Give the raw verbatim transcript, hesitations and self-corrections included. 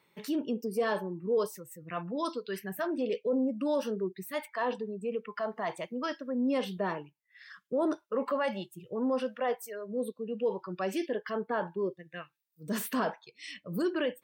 таким энтузиазмом бросился в работу, то есть на самом деле он не должен был писать каждую неделю по кантате, от него этого не ждали. Он руководитель, он может брать музыку любого композитора, кантат было тогда в достатке, выбрать